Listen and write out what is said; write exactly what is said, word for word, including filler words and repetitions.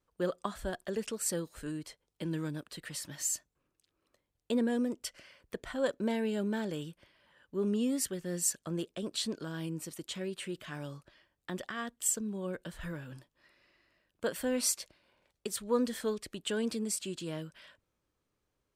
we'll offer a little soul food in the run-up to Christmas. In a moment, the poet Mary O'Malley will muse with us on the ancient lines of the Cherry Tree Carol and add some more of her own. But first, it's wonderful to be joined in the studio